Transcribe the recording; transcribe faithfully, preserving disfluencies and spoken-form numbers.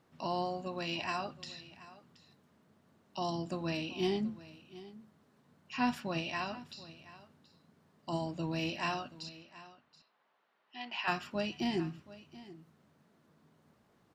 all the way out, all the way in, halfway out, all the way out, and halfway in.